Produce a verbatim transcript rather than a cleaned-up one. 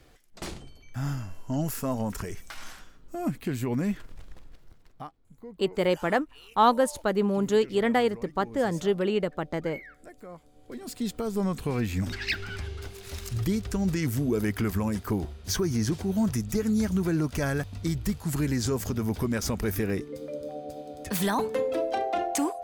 Enfin rentré. Ah, quelle journée. இத்திரைப்படம் August பதிமூன்று, இரண்டாயிரத்து பத்து அன்று வெளியிடப்பட்டது. Voyons ce qui se passe dans notre région. Détendez-vous avec le Vlan Echo. Soyez au courant des dernières nouvelles locales et découvrez les offres de vos commerçants préférés. Vlan